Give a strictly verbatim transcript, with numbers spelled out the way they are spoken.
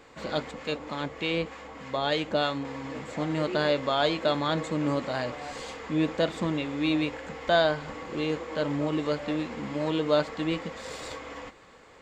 अक्ष के कांटे बाई का शून्य होता है, बाई का मान शून्य होता है। विविक्तर शून्य, विविक्ता विविक्तर मूल वास्तविक मूल वास्तविक